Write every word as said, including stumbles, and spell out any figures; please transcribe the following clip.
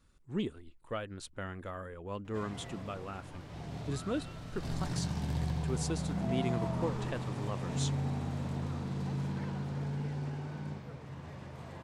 "Really?" cried Miss Berengaria, while Durham stood by laughing. "It is most perplexing to assist at the meeting of a quartet of lovers."